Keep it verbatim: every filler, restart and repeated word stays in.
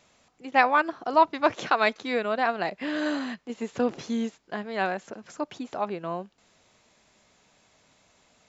it's like one a lot of people cut my queue you know then I'm like this is so pissed I mean I was so so pissed off you know